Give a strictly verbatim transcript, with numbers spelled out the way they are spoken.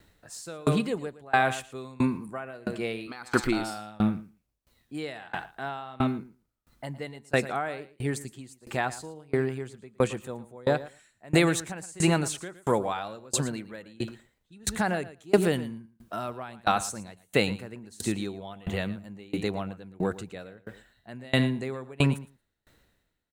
So he did Whiplash, boom, right out of the gate. Masterpiece. Um, yeah. Um, and then it's like, all right, here's the keys to the castle. Here, here's a big budget film for you. And they were kind of sitting on the script for a while. It wasn't really ready. He was kind of given uh, Ryan Gosling, I think. I think the studio wanted him, and they, they wanted them to work together. And then they were winning